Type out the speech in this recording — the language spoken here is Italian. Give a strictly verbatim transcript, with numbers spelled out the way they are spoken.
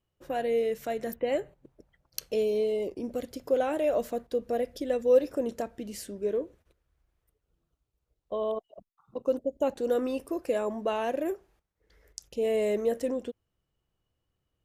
fare fai da te e in particolare ho fatto parecchi lavori con i tappi di sughero. Ho, ho contattato un amico che ha un bar che mi ha tenuto.